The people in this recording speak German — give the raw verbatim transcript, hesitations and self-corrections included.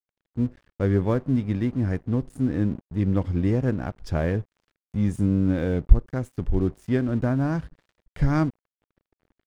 weil wir wollten die Gelegenheit nutzen, in dem noch leeren Abteil diesen äh, Podcast zu produzieren. Und danach kam